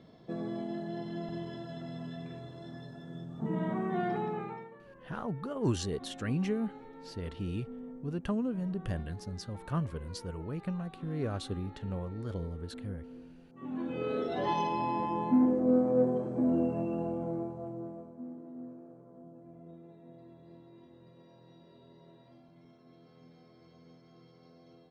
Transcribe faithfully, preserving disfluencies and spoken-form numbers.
"How goes it, stranger?" said he, with a tone of independence and self-confidence that awakened my curiosity to know a little of his character.